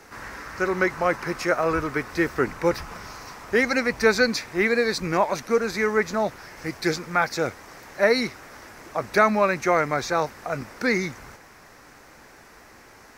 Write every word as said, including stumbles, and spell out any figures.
that'll make my picture a little bit different. But even if it doesn't, even if it's not as good as the original, it doesn't matter. A, I'm damn well enjoying myself, and B,